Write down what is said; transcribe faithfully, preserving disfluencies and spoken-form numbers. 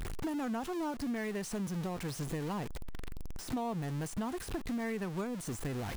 Men are not allowed to marry their sons and daughters as they like. Small men must not expect to marry their words as they like.